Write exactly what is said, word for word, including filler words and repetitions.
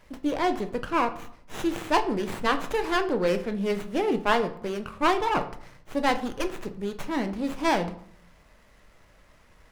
At the edge of the copse, she suddenly snatched her hand away from his very violently and cried out, so that he instantly turned his head.